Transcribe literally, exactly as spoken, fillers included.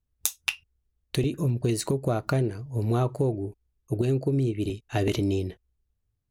Turi omu kwezi kw'Okwakana omwaka ogu ogw'enkumi ibiri abiri niina.